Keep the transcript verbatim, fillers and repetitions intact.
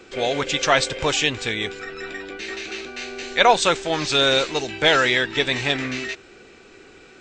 wall, which he tries to push into you. It also forms a little barrier, giving him